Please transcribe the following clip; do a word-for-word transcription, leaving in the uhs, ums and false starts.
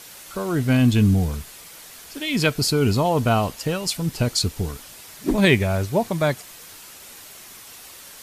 Crow Revenge, and more. Today's episode is all about Tales from Tech Support. Well, hey guys, welcome back.